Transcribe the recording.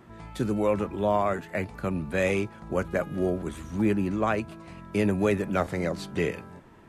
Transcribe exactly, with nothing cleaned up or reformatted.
to the world at large and convey what that war was really like in a way that nothing else did.